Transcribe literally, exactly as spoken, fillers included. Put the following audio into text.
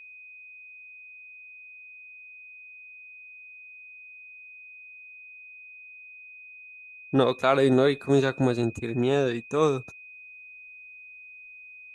No, claro, y no, y comienza como a sentir miedo y todo.